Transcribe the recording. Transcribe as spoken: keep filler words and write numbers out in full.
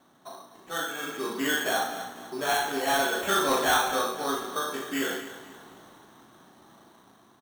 turned it into a beer tap. We've actually added a turbo tap, so it pours the perfect beer.